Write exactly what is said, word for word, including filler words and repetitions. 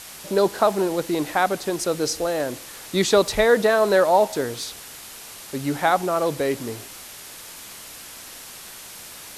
no covenant with the inhabitants of this land. You shall tear down their altars, but you have not obeyed me.